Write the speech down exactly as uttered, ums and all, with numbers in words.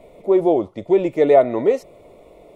quei volti, quelli che le hanno messe,